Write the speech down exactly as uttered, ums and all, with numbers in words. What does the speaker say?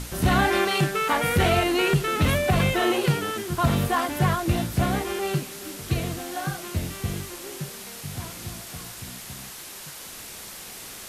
Turn me, I say leave respectfully, upside down you turn me, give love.